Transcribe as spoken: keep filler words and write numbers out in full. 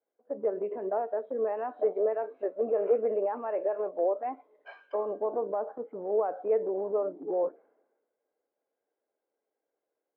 फिर जल्दी ठंडा होता है। फिर मैं ना फ्रिज में रख देती हूँ। जल्दी बिल्लियाँ हमारे घर में बहुत हैं, तो उनको तो बस खुशबू आती है दूध और गोश्त।